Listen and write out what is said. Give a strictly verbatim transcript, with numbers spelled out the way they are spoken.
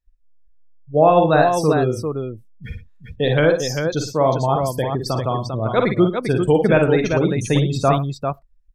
while that, while sort, that of, sort of it hurts, it hurts just from, just my, from perspective my perspective sometimes. I'm like, it'll be good to talk about it each week and see new stuff.